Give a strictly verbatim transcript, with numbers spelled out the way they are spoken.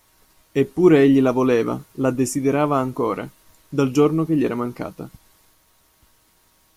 Eppure egli la voleva, la desiderava ancora, dal giorno che gli era mancata.